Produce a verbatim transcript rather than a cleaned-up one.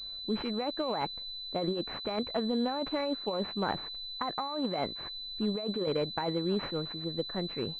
You should recollect that the extent of the military force must, at all events, be regulated by the resources of the country.